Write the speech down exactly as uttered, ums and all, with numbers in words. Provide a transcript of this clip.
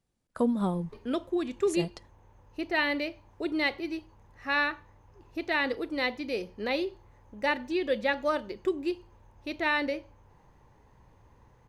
come home, nokkuuji tugi set, hitaande ujunaaje ɗiɗi haa hitaande ujunaaje ɗiɗi e nayi gardiiɗo jaggorde tuggi hitaande